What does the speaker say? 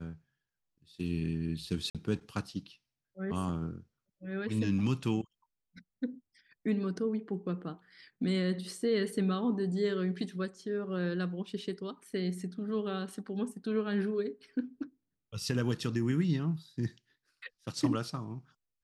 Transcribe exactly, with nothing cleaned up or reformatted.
c'est, ça, ça peut être pratique. Oui, hein, euh, oui, oui, une, c'est une moto. une moto, oui, pourquoi pas. Mais euh, tu sais, c'est marrant de dire une petite voiture, euh, la brancher chez toi. C'est, c'est toujours, euh, c'est pour moi, c'est toujours un jouet. C'est la voiture des oui-oui. Hein. C'est- Ça ressemble à ça. Hein.